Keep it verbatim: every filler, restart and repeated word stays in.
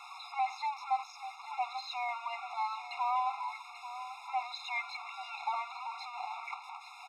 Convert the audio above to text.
My students must register with the toll register to heed or continue.